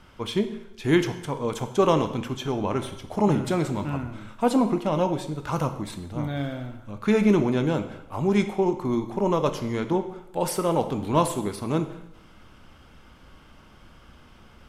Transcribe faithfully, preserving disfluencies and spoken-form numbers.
것이 제일 적절, 어, 적절한 어떤 조치라고 말할 수 있죠. 코로나 음. 입장에서만 봐도. 음. 하지만 그렇게 안 하고 있습니다. 다 닫고 있습니다. 네. 어, 그 얘기는 뭐냐면 아무리 코, 그 코로나가 중요해도 버스라는 어떤 문화 속에서는